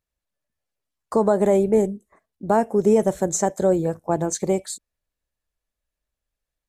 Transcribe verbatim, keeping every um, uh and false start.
Com a agraïment, va acudir a defensar Troia quan els grecs